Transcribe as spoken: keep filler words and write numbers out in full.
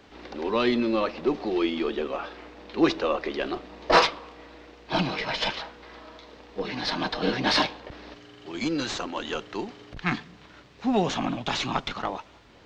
野良犬がひどく多いようじゃが、どうしたわけじゃな。何を言わせてる。お犬様とお呼びなさい。お犬様じゃと？うん。父母様のお達しがあってからは